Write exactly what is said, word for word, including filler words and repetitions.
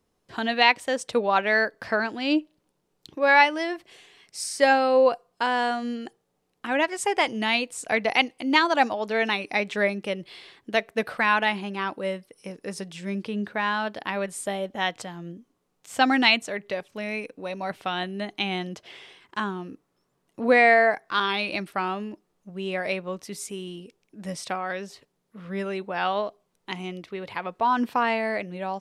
ton of access to water currently where I live. So um, I would have to say that nights are, de- and now that I'm older and I, I drink and the the crowd I hang out with is, is a drinking crowd, I would say that um, summer nights are definitely way more fun. And um, where I am from, we are able to see the stars really well. And we would have a bonfire and we'd all